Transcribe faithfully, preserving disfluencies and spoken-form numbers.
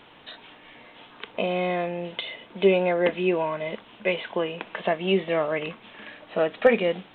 and doing a review on it, basically, because I've used it already. So it's pretty good.